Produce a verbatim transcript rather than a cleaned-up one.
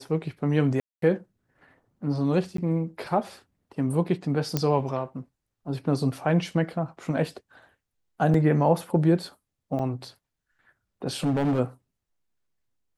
wirklich bei mir um die Ecke in so 'nem richtigen Kaff. Die haben wirklich den besten Sauerbraten. Also, ich bin da so 'n Feinschmecker, habe schon echt einige immer ausprobiert und das ist schon Bombe.